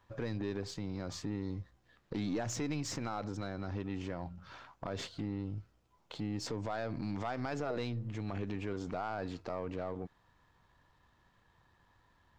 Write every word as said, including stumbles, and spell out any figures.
aprender assim, a se e a serem ensinados, né, na religião. Eu acho que que isso vai vai mais além de uma religiosidade e tal, de algo.